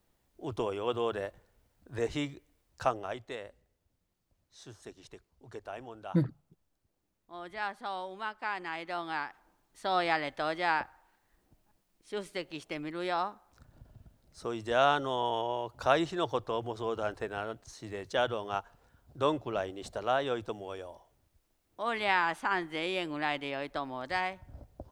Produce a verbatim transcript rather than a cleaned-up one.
宇土陽道でぜひ考えて出席して受けたいもんだ。おじゃあそううまかないのがそうやれとじゃあ出席してみるよ。そいじゃあの会費のことも相談てなしでじゃろうがどんくらいにしたらよいと思うよ。おりゃさんぜんえんぐらいでよいと思うだい。